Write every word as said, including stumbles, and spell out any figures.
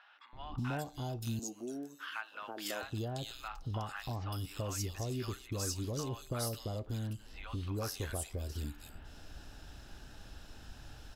ما از نبوغ، خلاقیت و آهنگسازی‌های بسیار زیبای استاد براتون زیاد صحبت کردیم.